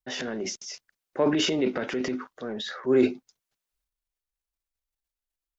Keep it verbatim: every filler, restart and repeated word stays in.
nationalists, publishing the patriotic poems Hooray!